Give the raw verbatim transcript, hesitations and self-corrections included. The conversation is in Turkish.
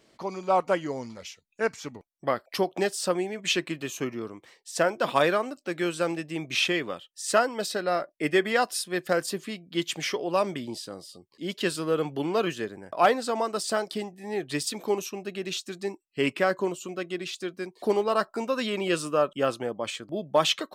konularda yoğunlaşın. Hepsi bu. Bak çok net samimi bir şekilde söylüyorum. Sende hayranlıkla gözlemlediğim bir şey var. Sen mesela edebiyat ve felsefi geçmişi olan bir insansın. İlk yazıların bunlar üzerine. Aynı zamanda sen kendini resim konusunda geliştirdin, heykel konusunda geliştirdin. Konular hakkında da yeni yazılar yazmaya başladın. Bu başka